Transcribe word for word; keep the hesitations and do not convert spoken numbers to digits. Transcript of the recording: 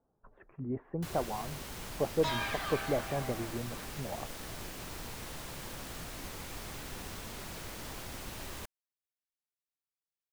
En particulier, Singtawan possède une forte population d'origine chinoise.